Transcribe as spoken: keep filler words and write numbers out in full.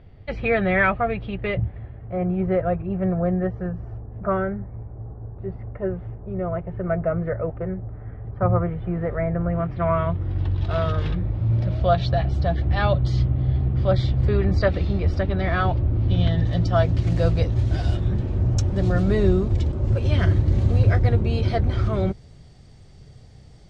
Just here and there. I'll probably keep it and use it, like, even when this is gone. Just because, you know, like I said, my gums are open. So I'll probably just use it randomly once in a while um, to flush that stuff out. Flush food and stuff that can get stuck in there out. And until I can go get um, them removed. But yeah, we are going to be heading home.